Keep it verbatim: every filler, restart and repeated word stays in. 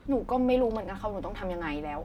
หนูก็ไม่รู้เหมือนกันเขาหนูต้องทำยังไงแล้ว